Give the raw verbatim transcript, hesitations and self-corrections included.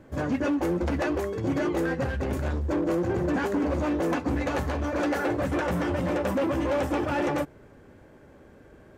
Jidam, jidam, jidam, agadika. Takumi kosong, takumi kosong, kamaro ya, kosong, kamaro ya, kosong, kamaro ya.